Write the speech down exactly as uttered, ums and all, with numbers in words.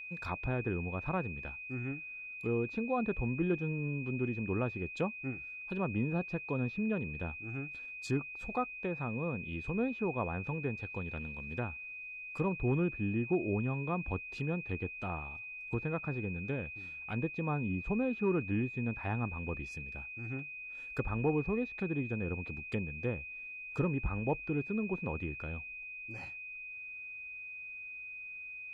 갚아야 될 의무가 사라집니다. 음흠. 그 친구한테 돈 빌려준 분들이 좀 놀라시겠죠? 음. 하지만 민사채권은 십 년입니다. 음흠. 즉 소각 대상은 이 소멸시효가 완성된 채권이라는 겁니다. 그럼 돈을 빌리고 오 년간 버티면 되겠다고 생각하시겠는데 음. 안 됐지만 이 소멸시효를 늘릴 수 있는 다양한 방법이 있습니다. 음흠. 그 방법을 소개시켜드리기 전에 여러분께 묻겠는데 그럼 이 방법들을 쓰는 곳은 어디일까요? 네.